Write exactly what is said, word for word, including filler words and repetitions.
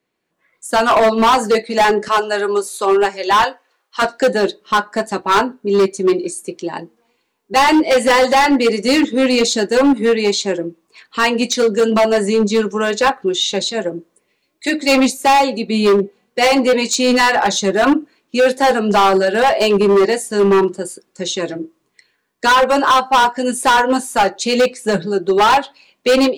Sana olmaz dökülen kanlarımız sonra helal, hakkıdır hakka tapan milletimin istiklal. Ben ezelden beridir hür yaşadım, hür yaşarım. Hangi çılgın bana zincir vuracakmış şaşarım. Kükremiş sel gibiyim, ben demi çiğner aşarım. Yırtarım dağları, enginlere sığmam taşarım. Garbın afakını sarmışsa çelik zırhlı duvar, benim